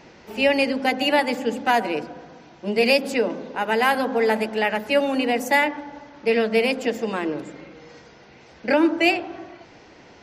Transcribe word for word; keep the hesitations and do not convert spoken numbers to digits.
Educativa de sus padres, un derecho avalado por la Declaración Universal de los Derechos Humanos. Rompe